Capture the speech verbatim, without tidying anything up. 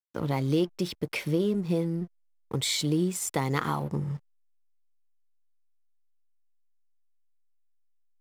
oder leg dich bequem hin und schließ deine Augen.